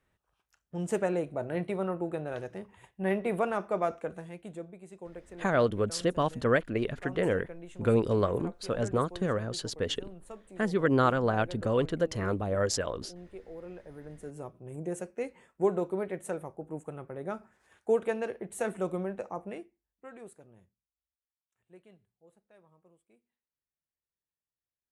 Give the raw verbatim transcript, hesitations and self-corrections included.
उनसे पहले एक बार ninety-one और two के अंदर आ जाते हैं। ninety-one आपका बात करता है कि जब भी किसी कॉन्ट्रैक्ट से Harold would slip off directly after dinner, going alone so as not to arouse suspicion, as we were not allowed to go into the town by ourselves. उनके oral evidences आप नहीं दे सकते, वो document itself आपको prove करना पड़ेगा, court के अंदर itself document आपने produce करना है। लेकिन हो सकता है वहाँ पर उसकी